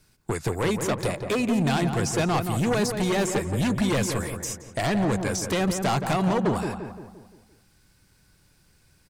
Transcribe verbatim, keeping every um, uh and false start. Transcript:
With the rates up to eighty-nine percent off U S P S and U P S rates, and with the Stamps dot com mobile app.